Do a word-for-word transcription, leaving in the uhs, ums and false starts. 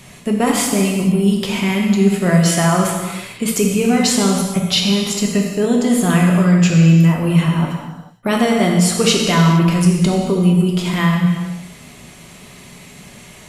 The best thing we can do for ourselves is to give ourselves a chance to fulfill a desire or a dream that we have, rather than swish it down because you don't believe we can.